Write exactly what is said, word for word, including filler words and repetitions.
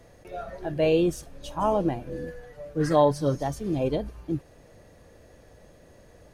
Abbé Charlemagne was also designated